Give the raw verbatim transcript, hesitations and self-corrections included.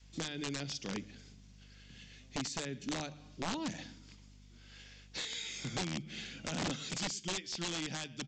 man in our street. He said, like, why? and, and I just literally had the